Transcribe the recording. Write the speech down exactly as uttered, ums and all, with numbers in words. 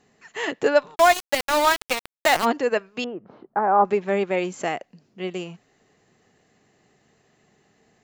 to the point that no one can step onto the beach. I- I'll be very, very sad, really.